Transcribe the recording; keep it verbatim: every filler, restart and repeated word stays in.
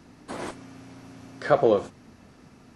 couple of